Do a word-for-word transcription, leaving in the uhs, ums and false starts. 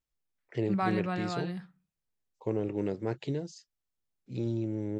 en el Vale, primer vale, piso vale. con algunas máquinas y, mm,